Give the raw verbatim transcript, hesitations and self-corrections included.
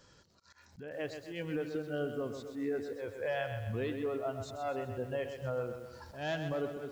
The esteemed listeners of C S F M, Radio Al Ansar International and Markaz